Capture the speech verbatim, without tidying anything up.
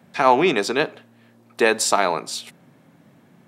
Halloween, isn't it? Dead silence.